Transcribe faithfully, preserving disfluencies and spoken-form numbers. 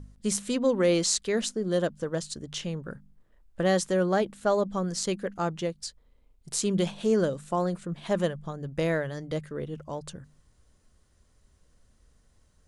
These feeble rays scarcely lit up the rest of the chamber, but as their light fell upon the sacred objects, it seemed a halo falling from heaven upon the bare and undecorated altar.